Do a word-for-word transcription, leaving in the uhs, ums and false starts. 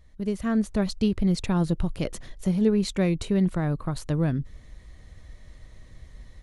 with his hands thrust deep in his trouser pockets, Sir Hilary strode to and fro across the room.